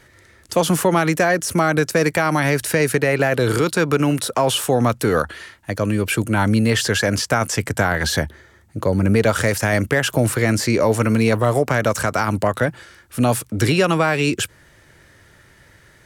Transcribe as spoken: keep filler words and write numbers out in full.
Het was een formaliteit, maar de Tweede Kamer heeft V V D-leider Rutte benoemd als formateur. Hij kan nu op zoek naar ministers en staatssecretarissen. En komende middag geeft hij een persconferentie over de manier waarop hij dat gaat aanpakken. Vanaf drie januari...